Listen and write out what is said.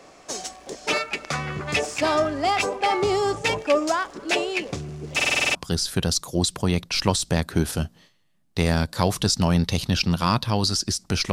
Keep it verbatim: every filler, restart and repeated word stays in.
So let the music rock me. Abriss für das Großprojekt Schloss Berghöfe. Der Kauf des neuen Technischen Rathauses ist beschlossen.